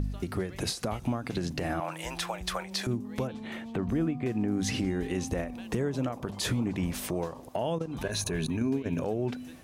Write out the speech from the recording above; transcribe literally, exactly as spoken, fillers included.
Grid. The stock market is down in twenty twenty-two, but the really good news here is that there is an opportunity for all investors, new and old,